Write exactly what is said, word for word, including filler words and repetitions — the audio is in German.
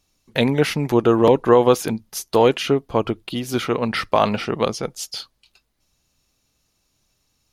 Englischen wurde Road Rovers ins Deutsche, Portugiesische und Spanische übersetzt.